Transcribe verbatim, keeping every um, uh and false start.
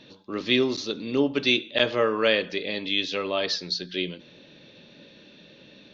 reveals that nobody ever read the end-user license agreement.